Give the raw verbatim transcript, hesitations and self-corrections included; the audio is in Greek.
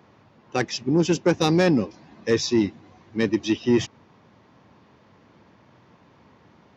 Θα ξυπνούσες πεθαμένο, εσύ, με την ψυχή σου.